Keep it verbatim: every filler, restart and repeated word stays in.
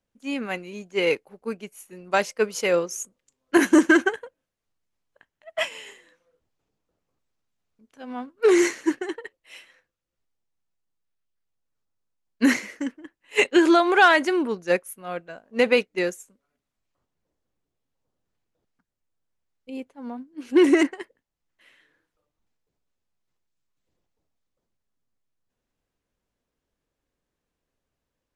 Diyeyim hani iyice koku gitsin, başka bir şey olsun. Tamam. Ihlamur ağacı mı bulacaksın orada? Ne bekliyorsun? İyi tamam.